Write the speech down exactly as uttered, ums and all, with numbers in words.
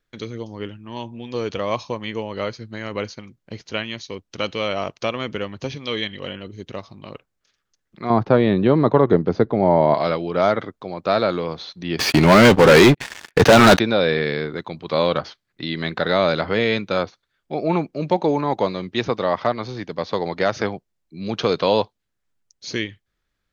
Entonces como que los nuevos mundos de trabajo a mí como que a veces medio me parecen extraños o trato de adaptarme, pero me está yendo bien igual en lo que estoy trabajando ahora. No, está bien. Yo me acuerdo que empecé como a laburar como tal a los diecinueve por ahí. Estaba en una tienda de, de computadoras y me encargaba de las ventas. U- Uno, un poco uno cuando empieza a trabajar, no sé si te pasó, como que haces mucho de todo. Sí,